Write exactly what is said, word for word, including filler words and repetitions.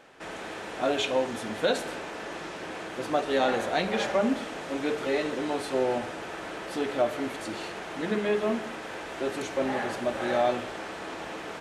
Alle Schrauben sind fest. Das Material ist eingespannt und wir drehen immer so ca. fünfzig Millimeter. Dazu spannen wir das Material